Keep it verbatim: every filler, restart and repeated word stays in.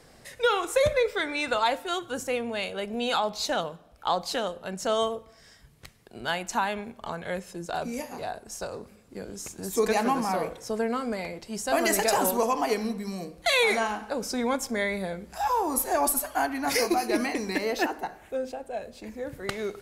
No, same thing for me though. I feel the same way. Like me, I'll chill. I'll chill until my time on earth is up. Yeah. Yeah. So yeah, it's, it's so good they're not the married. Soul. So they're not married. He said when they get old. Hey. Oh, so you want to marry him? Oh, say, what's the same? I do not so bad. Men there. Shut up. So shut up. She's here for you.